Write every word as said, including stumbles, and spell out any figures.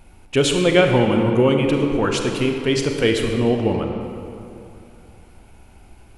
Just when they got home and were going into the porch, they came face to face with an old woman.